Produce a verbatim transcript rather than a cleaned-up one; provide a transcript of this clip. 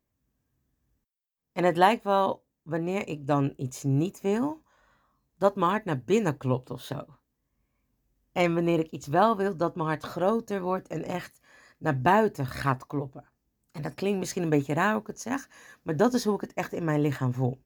En het lijkt wel, wanneer ik dan iets niet wil, dat mijn hart naar binnen klopt of zo. En wanneer ik iets wel wil, dat mijn hart groter wordt en echt naar buiten gaat kloppen. En dat klinkt misschien een beetje raar hoe ik het zeg, maar dat is hoe ik het echt in mijn lichaam voel.